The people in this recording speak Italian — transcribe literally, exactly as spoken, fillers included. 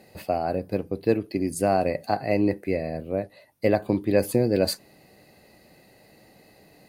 fare per poter utilizzare A N P R è la compilazione della